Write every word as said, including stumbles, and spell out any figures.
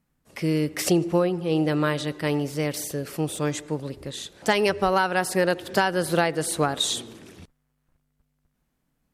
Que, que se impõe ainda mais a quem exerce funções públicas. Tem a palavra a senhora deputada Zoraida Soares.